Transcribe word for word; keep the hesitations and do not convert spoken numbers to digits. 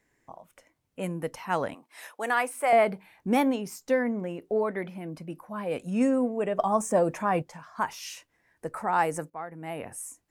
in the telling. When I said many sternly ordered him to be quiet, you would have also tried to hush the cries of Bartimaeus.